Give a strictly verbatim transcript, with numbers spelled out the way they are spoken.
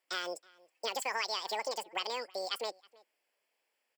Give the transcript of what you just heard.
And, you know, just for the whole idea, if you're looking at just revenue, the estimated